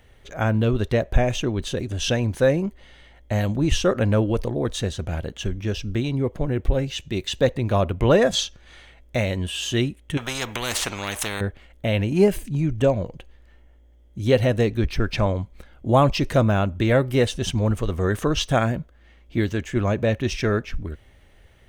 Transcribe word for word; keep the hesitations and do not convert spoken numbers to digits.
I know that that pastor would say the same thing, and we certainly know what the Lord says about it. So just be in your appointed place, be expecting God to bless, and seek to be a blessing right there. And if you don't yet have that good church home, why don't you come out, be our guest this morning for the very first time here at the True Light Baptist Church. We're